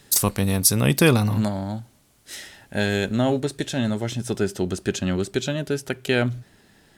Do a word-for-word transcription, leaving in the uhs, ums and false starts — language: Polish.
mnóstwo pieniędzy, no i tyle, no. No, no ubezpieczenie, no właśnie co to jest to ubezpieczenie? Ubezpieczenie to jest takie